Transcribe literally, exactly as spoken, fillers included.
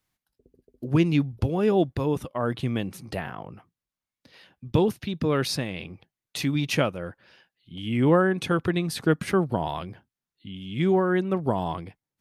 when you boil both arguments down, both people are saying to each other, you are interpreting scripture wrong. You are in the wrong.